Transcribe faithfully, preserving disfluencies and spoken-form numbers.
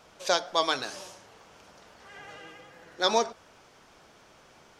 සක් පමණයි. නමුත්